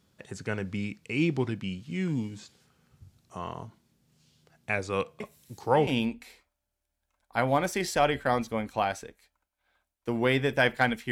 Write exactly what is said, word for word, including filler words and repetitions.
is going to be able to be used um, as a growth. I think I want to say Saudi Crown's going classic. The way that I've kind of